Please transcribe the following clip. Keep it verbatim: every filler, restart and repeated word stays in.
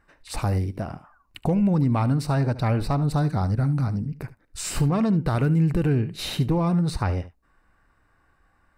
사회이다. 공무원이 많은 사회가 잘 사는 사회가 아니라는 거 아닙니까? 수많은 다른 일들을 시도하는 사회.